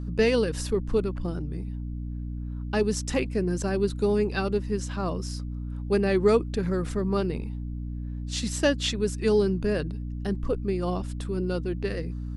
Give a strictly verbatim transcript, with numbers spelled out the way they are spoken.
Bailiffs were put upon me. I was taken as I was going out of his house, when I wrote to her for money. She said she was ill in bed and put me off to another day.